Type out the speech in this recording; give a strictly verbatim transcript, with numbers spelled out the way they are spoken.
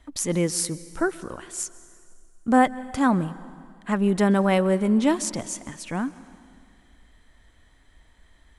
Perhaps it is superfluous. But tell me, have you done away with injustice, Estra?